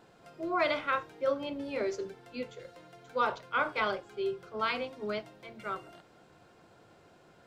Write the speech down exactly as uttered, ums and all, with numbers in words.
four and a half billion years in the future to watch our galaxy colliding with Andromeda.